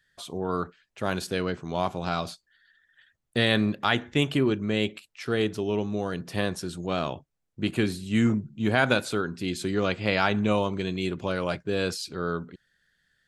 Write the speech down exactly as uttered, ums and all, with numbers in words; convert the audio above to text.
or trying to stay away from Waffle House. And I think it would make trades a little more intense as well, because you you have that certainty. So you're like, hey, I know I'm going to need a player like this, or